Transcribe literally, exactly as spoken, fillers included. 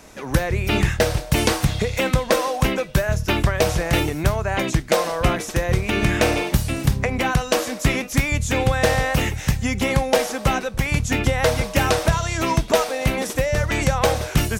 Ready, hitting the road with the best of friends, and you know that you're gonna rock steady. Ain't gotta listen to your teacher when you're getting wasted by the beach again. You got Ballyhoo pumping in your stereo. The